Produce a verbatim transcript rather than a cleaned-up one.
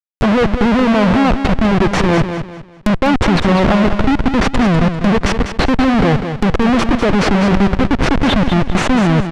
I have with all my heart to find it so, and that is why I have come to this town and expect to linger until Mister Jefferson will be perfect sufficiently to see me.